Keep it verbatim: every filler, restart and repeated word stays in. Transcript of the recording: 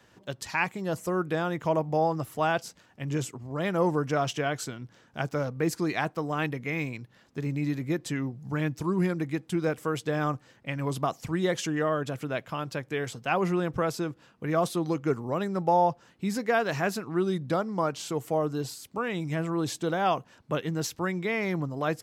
attacking a third down. He caught a ball in the flats and just ran over Josh Jackson at the basically at the line to gain that he needed to get to, ran through him to get to that first down, and it was about three extra yards after that contact there. So that was really impressive, but he also looked good running the ball. He's a guy that hasn't really done much so far this spring, he hasn't really stood out, but in the spring game when the lights